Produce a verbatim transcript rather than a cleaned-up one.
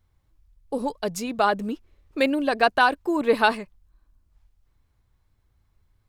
ਉਹ ਅਜੀਬ ਆਦਮੀ ਮੈਨੂੰ ਲਗਾਤਾਰ ਘੂਰ ਰਿਹਾ ਹੈ।